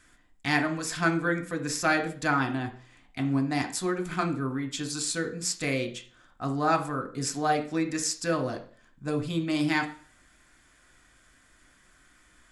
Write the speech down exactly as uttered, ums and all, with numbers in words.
Adam was hungering for the sight of Dinah, and when that sort of hunger reaches a certain stage, a lover is likely to still it, though he may have